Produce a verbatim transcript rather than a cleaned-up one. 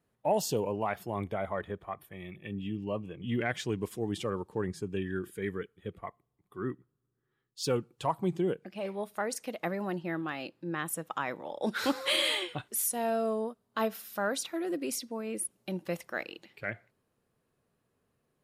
also a lifelong diehard hip hop fan, and you love them. You actually, before we started recording, said they're your favorite hip hop group. So talk me through it. Okay, well, first, could everyone hear my massive eye roll? So I first heard of the Beastie Boys in fifth grade. Okay.